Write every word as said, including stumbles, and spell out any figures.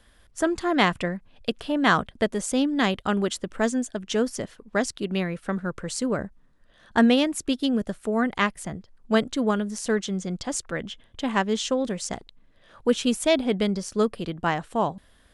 Some time after, it came out that the same night on which the presence of Joseph rescued Mary from her pursuer, a man speaking with a foreign accent went to one of the surgeons in Testbridge to have his shoulder set, which he said had been dislocated by a fall.